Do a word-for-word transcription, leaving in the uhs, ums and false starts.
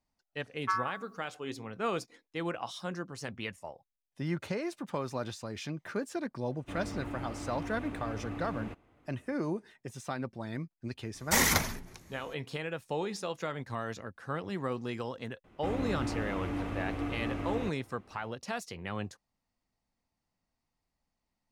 If a driver crashed while using one of those, they would one hundred percent be at fault. The U K's proposed legislation could set a global precedent for how self-driving cars are governed and who is assigned the blame in the case of an accident. Now, in Canada, fully self-driving cars are currently road legal in only Ontario and Quebec, and only for pilot testing. Now, in